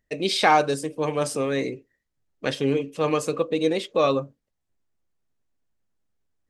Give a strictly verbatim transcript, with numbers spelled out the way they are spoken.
É nichada essa informação aí. Mas foi uma informação que eu peguei na escola.